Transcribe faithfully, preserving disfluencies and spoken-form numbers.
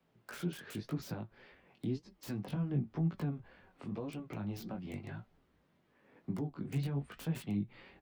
Krzyż Chrystusa jest centralnym punktem w Bożym planie zbawienia. Bóg wiedział wcześniej,